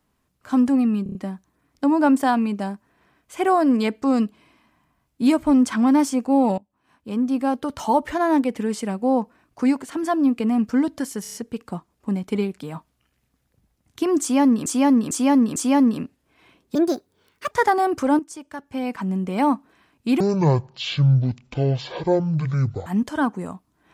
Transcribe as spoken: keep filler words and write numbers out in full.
감동입니다. 너무 감사합니다. 새로운 예쁜 이어폰 장만하시고 옌디가 또 더 편안하게 들으시라고 구육삼삼님께는 블루투스 스피커 보내드릴게요. 김지연님, 지연님, 지연님, 지연님. 옌디, 핫하다는 브런치 카페에 갔는데요. 이른 아침부터 사람들이 많더라고요.